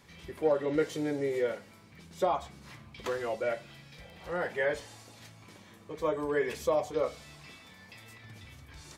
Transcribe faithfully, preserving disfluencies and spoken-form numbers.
before I go mixing in the uh, sauce. I'll bring it all back. Alright guys, looks like we're ready to sauce it up.